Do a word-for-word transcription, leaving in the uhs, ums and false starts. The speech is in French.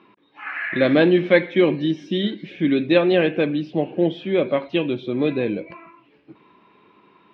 La manufacture d'ici fut le dernier établissement conçu à partir de ce modèle.